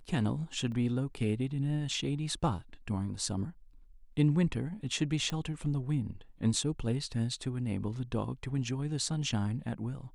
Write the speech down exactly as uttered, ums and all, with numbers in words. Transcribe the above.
kennel should be located in a shady spot during the summer. In winter, it should be sheltered from the wind and so placed as to enable the dog to enjoy the sunshine at will.